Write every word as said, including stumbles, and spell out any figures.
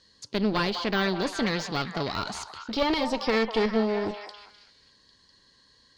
And why should our listeners love the Wasp? Jana is a character who